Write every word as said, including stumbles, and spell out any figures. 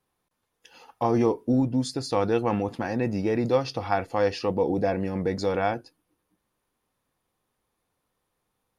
آیا او دوست صادق و مطمئن دیگری داشت تا حرفهایش را با او در میان بگذارد؟